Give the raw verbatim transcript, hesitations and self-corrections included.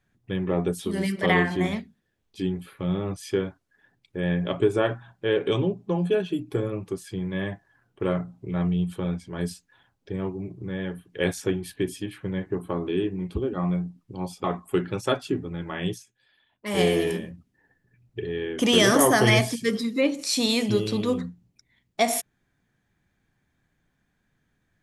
lembrar dessas histórias Lembrar, de, né? de infância. É, apesar, é, eu não, não viajei tanto assim, né, pra, na minha infância, mas tem algum, né, essa em específico, né, que eu falei, muito legal, né? Nossa, foi cansativo, né? Mas É, é, foi legal criança, né? conhecer. Fica divertido, tudo Sim,